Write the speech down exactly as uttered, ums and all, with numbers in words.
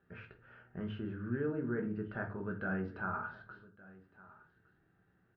and she's really ready to tackle the day's tasks.